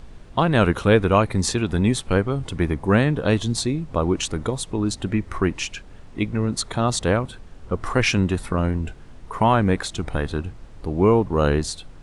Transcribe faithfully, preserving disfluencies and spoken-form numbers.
I now declare that I consider the newspaper to be the grand agency by which the gospel is to be preached, ignorance cast out, oppression dethroned, crime extirpated, the world raised,